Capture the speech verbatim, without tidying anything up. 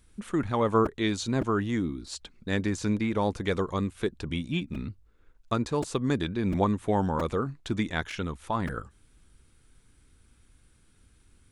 Fruit, however, is never used, and is indeed altogether unfit to be eaten, until submitted in one form or other to the action of fire.